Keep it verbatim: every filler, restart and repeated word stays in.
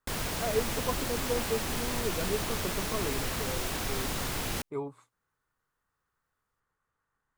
É, ele compartilhando um pouco do, da mesma coisa que eu falei, né? Que eu, eu